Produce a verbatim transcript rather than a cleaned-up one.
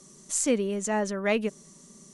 City is as irregular.